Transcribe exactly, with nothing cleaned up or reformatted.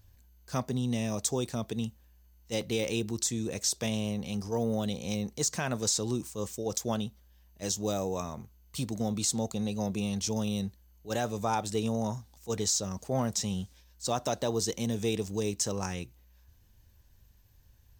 company now, a toy company that they're able to expand and grow on it. And it's kind of a salute for four twenty as well. Um, people going to be smoking. They're going to be enjoying whatever vibes they on for this uh, quarantine. So I thought that was an innovative way to like